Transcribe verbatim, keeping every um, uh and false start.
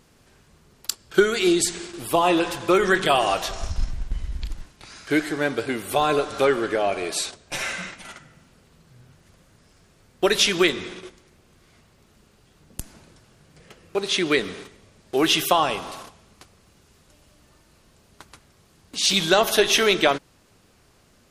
Who is Violet Beauregard? Who can remember who Violet Beauregard is? What did she win? What did she win? Or what did she find? She loved her chewing gum.